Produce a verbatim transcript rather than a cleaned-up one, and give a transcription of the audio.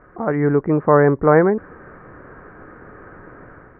Are you looking for employment?